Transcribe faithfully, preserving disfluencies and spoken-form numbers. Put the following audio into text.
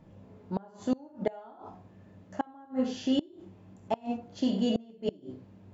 Masuda, Kamameshi and Chigenabe.